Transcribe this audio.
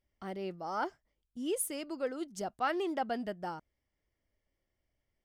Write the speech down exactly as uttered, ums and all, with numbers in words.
ಅರೇ ವಾಹ್! ಈ ಸೇಬುಗಳು ಜಪಾನ್ನಿಂದ ಬಂದದ್ದಾ?